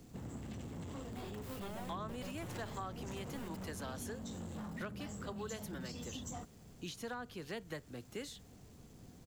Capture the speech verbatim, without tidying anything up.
Amiriyet ve hakimiyetin muktezası rakip kabul etmemektir. İştiraki reddetmektir.